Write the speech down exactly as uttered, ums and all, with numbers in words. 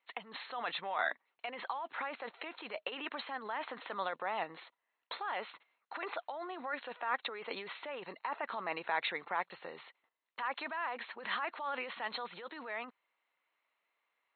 and so much more. And is all priced at fifty to eighty percent less than similar brands. Plus, Quince only works with factories that use safe and ethical manufacturing practices. Pack your bags with high-quality essentials you'll be wearing